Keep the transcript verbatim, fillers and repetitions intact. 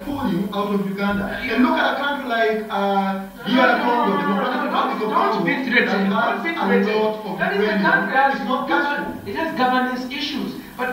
pull you out of Uganda. And look at a country like uh, D R Congo, the Democratic Republic of Congo, that has a lot of uranium. It's not peaceful. It has governance issues. But